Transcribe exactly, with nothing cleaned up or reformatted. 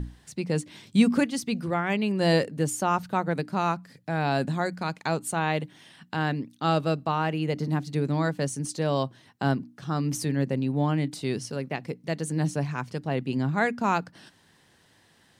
because you could just be grinding the the soft cock or the cock, uh, the hard cock outside um, of a body that didn't have to do with an orifice and still um, come sooner than you wanted to. So like that could, that doesn't necessarily have to apply to being a hard cock.